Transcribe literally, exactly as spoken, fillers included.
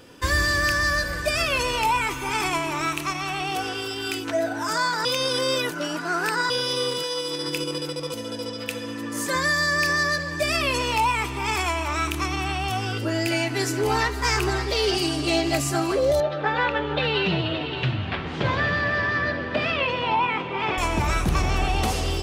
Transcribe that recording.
One family in a sweet harmony.